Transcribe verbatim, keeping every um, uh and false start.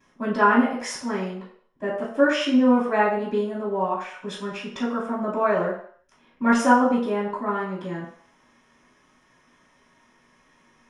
when Dinah explained that the first she knew of Raggedy being in the wash was when she took her from the boiler, Marcella began crying again.